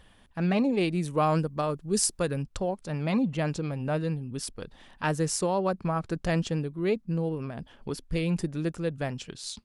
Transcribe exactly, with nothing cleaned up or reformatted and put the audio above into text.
And many ladies round about whispered and talked, and many gentlemen nodded and whispered, as they saw what marked attention the great nobleman was paying to the little adventuress.